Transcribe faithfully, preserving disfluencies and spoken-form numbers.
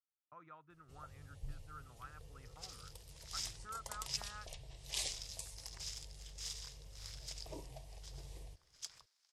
Oh, y'all didn't want Andrew Knizner in the lineup, Lee Homer. Are you sure about that?